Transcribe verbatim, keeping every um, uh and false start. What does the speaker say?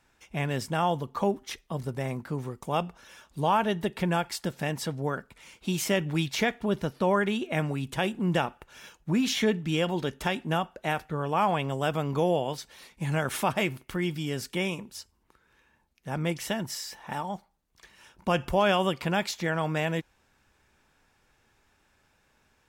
and is now the coach of the Vancouver club, lauded the Canucks' defensive work. He said, "We checked with authority and we tightened up. We should be able to tighten up after allowing eleven goals in our five previous games." That makes sense, Hal. Bud Poile, the Canucks general manager,